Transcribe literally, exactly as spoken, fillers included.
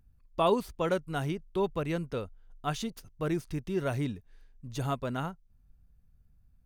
पाऊस पडत नाही तोपर्यंत अशीच परिस्थिती राहील, जहाँपनाह